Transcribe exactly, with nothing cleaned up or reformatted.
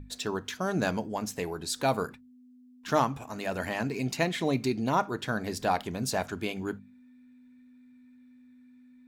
to return them once they were discovered. Trump, on the other hand, intentionally did not return his documents after being re-